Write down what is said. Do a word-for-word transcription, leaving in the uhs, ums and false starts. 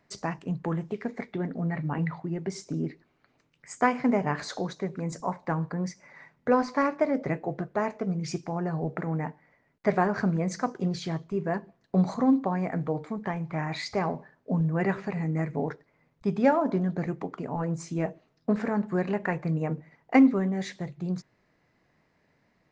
spek en politieke vertoon ondermyn goeie bestuur. Stygende regskoste weens afdankings plaas verdere druk op beperkte munisipale hulpbronne, terwyl gemeenskapinisiatiewe om grondpaaie in Bultfontein te herstel onnodig verhinder word. Die D A doen 'n beroep op die A N C om verantwoordelikheid te neem, inwoners verdien